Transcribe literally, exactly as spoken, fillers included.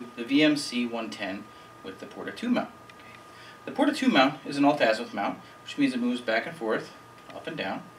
the V M C one ten with the Porta two mount. Okay. The Porta two mount is an alt-azimuth mount, which means it moves back and forth, up and down.